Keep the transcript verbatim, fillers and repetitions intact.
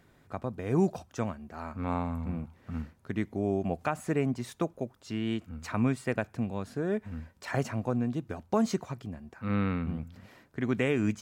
봐 매우 걱정한다. 아, 음. 음. 그리고 뭐 가스레인지, 수도꼭지, 음. 자물쇠 같은 것을 음. 잘 잠궜는지 몇 번씩 확인한다. 음. 음. 그리고 내 의,